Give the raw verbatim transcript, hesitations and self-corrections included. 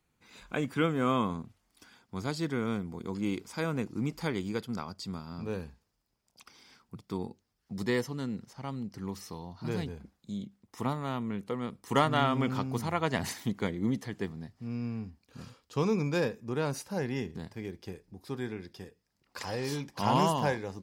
아니 그러면 뭐 사실은 뭐 여기 사연에 음이탈 얘기가 좀 나왔지만 네. 우리 또 무대에 서는 사람들로서 항상 네네. 이 불안함을 떨면 불안함을 음. 갖고 살아가지 않습니까? 음이탈 때문에. 음. 네. 저는 근데 노래하는 스타일이 네. 되게 이렇게 목소리를 이렇게 갈 가는 아. 스타일이라서